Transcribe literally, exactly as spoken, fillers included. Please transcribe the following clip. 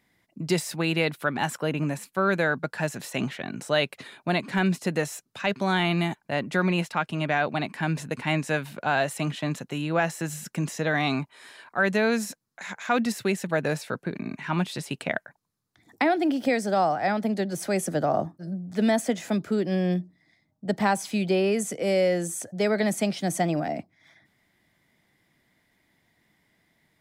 dissuaded from escalating this further because of sanctions. Like when it comes to this pipeline that Germany is talking about, when it comes to the kinds of uh, sanctions that the U S is considering, are those, how dissuasive are those for Putin? How much does he care? I don't think he cares at all. I don't think they're dissuasive at all. The message from Putin the past few days is they were going to sanction us anyway.